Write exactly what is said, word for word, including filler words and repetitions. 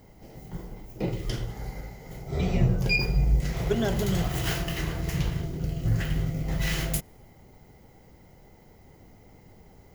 Iya, benar benar.